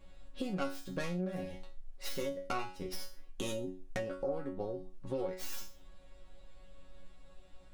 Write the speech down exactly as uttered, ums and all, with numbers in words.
"He must have been mad," said Artis in an audible voice.